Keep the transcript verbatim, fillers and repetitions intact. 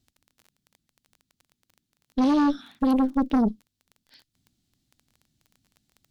ああ、なるほど。